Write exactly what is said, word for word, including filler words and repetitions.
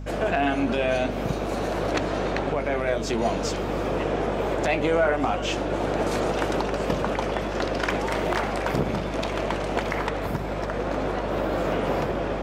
and uh, whatever else he wants. Thank you very much.